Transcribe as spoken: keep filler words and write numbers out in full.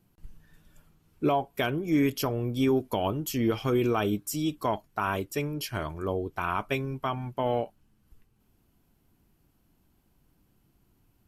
落緊雨仲要趕住去荔枝角大精祥路打乒乓波